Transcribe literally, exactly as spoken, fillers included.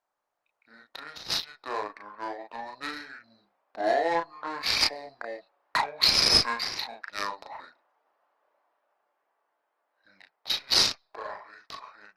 décida de leur donner une bonne leçon dont tous se souviendraient. Il disparaîtrait